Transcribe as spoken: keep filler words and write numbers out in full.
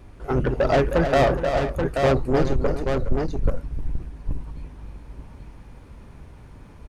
Under the Eiffel Tower, the Eiffel Tower was magical, was magical.